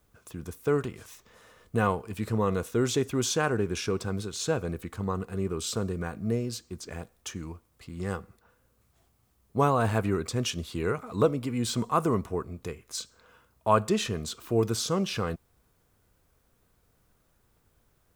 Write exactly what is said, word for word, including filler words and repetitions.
through the thirtieth. Now, if you come on a Thursday through a Saturday, the showtime is at seven. If you come on any of those Sunday matinees, it's at two p.m. While I have your attention here, let me give you some other important dates. Auditions for The Sunshine